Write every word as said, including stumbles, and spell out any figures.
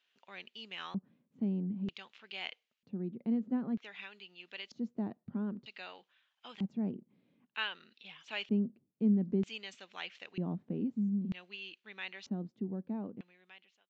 or an email saying, hey, don't forget to read your, and it's not like they're hounding you, but it's just that prompt to go, oh, that's right. Um, yeah. So I think in the busyness of life that we all face, mm-hmm. you know, we remind ourselves to work out and we remind ourselves